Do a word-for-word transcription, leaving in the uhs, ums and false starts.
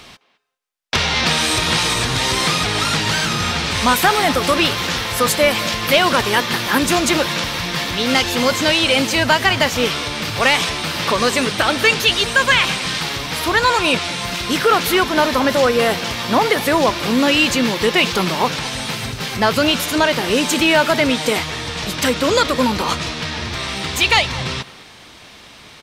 政宗とトビー、そしてゼオが出会ったダンジョンジム、みんな気持ちのいい連中ばかりだし、俺このジム断然気に入ったぜ。それなのにいくら強くなるためとはいえ、なんでゼオはこんないいジムを出て行ったんだ？謎に包まれた エイチディー アカデミーって一体どんなとこなんだ？次回